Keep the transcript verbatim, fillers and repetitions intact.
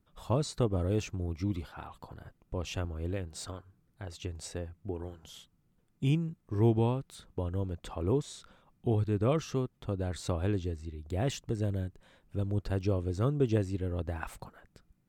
خواست تا برایش موجودی خلق کند با شمایل انسان از جنس برونز. این ربات با نام تالوس عهدهدار شد تا در ساحل جزیره گشت بزند و متجاوزان به جزیره را دفع کند.